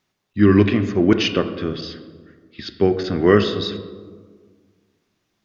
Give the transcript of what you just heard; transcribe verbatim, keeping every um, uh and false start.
You're looking for witch-doctors. He spoke some verses.